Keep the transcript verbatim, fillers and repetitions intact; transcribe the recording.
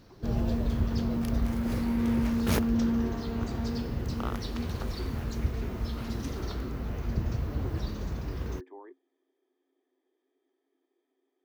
Territory.